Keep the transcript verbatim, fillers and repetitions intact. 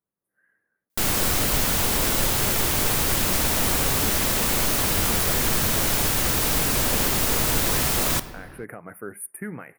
I actually caught my first two mice.